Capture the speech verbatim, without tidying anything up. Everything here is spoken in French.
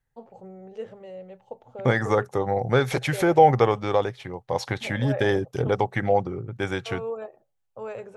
pour me lire mes, mes propres posts. Exactement. Mais fais- tu fais Euh, donc de la, de la lecture parce que tu lis ouais, tes, tes- les exactement. documents de, des études. Euh, ouais, ouais,